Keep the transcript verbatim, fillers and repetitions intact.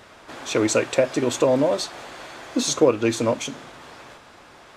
shall we say, tactical style knives, this is quite a decent option.